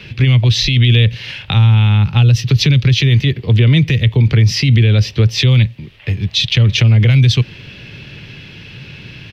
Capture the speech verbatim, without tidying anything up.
prima possibile a, alla situazione precedente. Ovviamente è comprensibile la situazione, c'è, c'è una grande so-